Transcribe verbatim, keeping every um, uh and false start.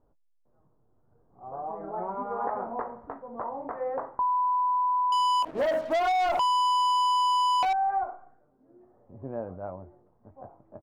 Oh, no. I like to go home, sleep on my own bed. Yes, sir! You can edit that one.